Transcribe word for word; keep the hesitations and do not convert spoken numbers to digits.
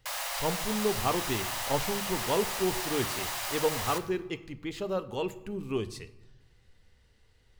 সম্পূর্ণ ভারতে অসংখ্য গল্ফ কোর্স রয়েছে এবং ভারতের একটি পেশাদার গল্ফ ট্যুর রয়েছে।